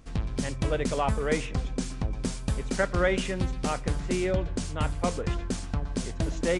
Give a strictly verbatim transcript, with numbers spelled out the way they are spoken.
and political operations. Its preparations are concealed, not published. Its mistakes